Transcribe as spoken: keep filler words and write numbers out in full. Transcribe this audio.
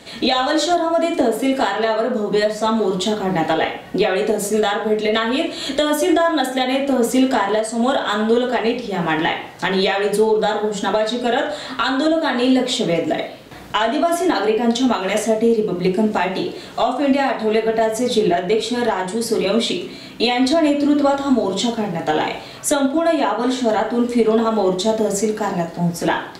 यावल शहरामध्ये तहसील कार्यालयावर भव्य असा मोर्चा काढण्यात आलाय। यावेळी तहसीलदार भेटले नाहीत। तहसीलदार नसल्याने तहसील कार्यालयासमोर आंदोलकांनी ठिय्या मांडलाय आणि यावेळी जोरदार घोषणाबाजी करत आंदोलकांनी लक्ष वेधलंय। आदिवासी नागरिकांच्या मागण्यासाठी Republican party of India Athawale गटाचे जिल्हाध्यक्ष राजू सूर्यवंशी यांच्या नेतृत्वात हा मोर्चा काढण्यात आलाय। संपूर्ण यावल शहरातून फिरून हा मोर्चा तहसील कार्यालयात पोहोचला।